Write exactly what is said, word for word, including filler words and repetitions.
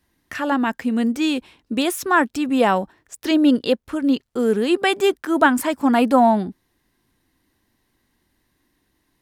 खालामाखैमोन दि बे smart टिभिआव streaming एपफोरनि ओरैबायदि गोबां सायख'नाय दं।